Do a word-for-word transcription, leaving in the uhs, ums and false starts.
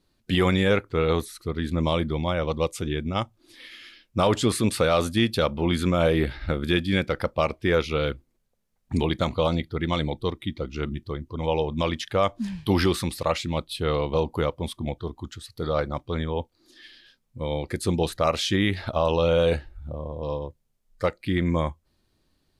Pionier, ktorého, ktorý sme mali doma, Java dvadsaťjeden. Naučil som sa jazdiť a boli sme aj v dedine taká partia, že boli tam chalani, ktorí mali motorky, takže mi to imponovalo od malička. Mm. Túžil som strašne mať veľkú japonskú motorku, čo sa teda aj naplnilo, keď som bol starší, ale takým